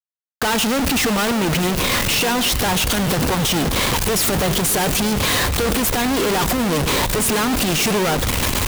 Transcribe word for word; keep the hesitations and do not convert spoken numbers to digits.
Kashgar کے شمال میں بھی شاش تاشقند تک پہنچی۔ اس فتح کے ساتھ ہی ترکستانی علاقوں میں اسلام کی شروعات